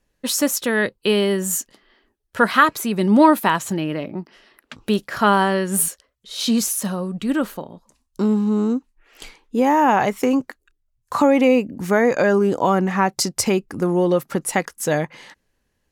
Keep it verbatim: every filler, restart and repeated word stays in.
Your sister is perhaps even more fascinating because she's so dutiful. Mm-hmm. Yeah, I think Korede very early on had to take the role of protector.